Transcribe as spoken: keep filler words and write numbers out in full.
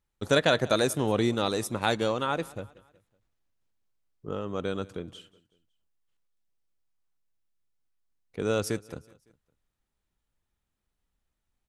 قلت لك على كانت على اسم مارينا، على اسم حاجة وانا عارفها. آه، ماريانا ترينش. كده ستة.